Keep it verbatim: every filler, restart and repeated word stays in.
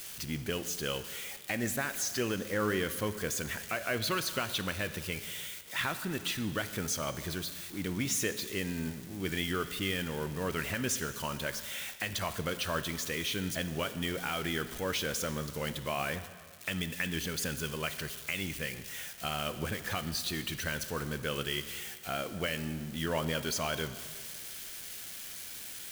to be built still. And is that still an area of focus? And I, I was sort of scratching my head thinking, how can the two reconcile? Because there's, you know, we sit in within a European or Northern Hemisphere context and talk about charging stations and what new Audi or Porsche someone's going to buy. I mean, and there's no sense of electric anything uh, when it comes to, to transport and mobility uh, when you're on the other side of